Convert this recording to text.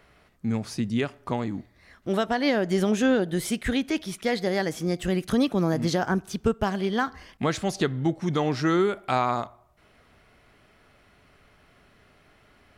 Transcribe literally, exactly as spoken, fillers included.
mais on sait dire quand et où. On va parler euh, des enjeux de sécurité qui se cachent derrière la signature électronique. On en a mmh. déjà un petit peu parlé là. Moi, je pense qu'il y a beaucoup d'enjeux à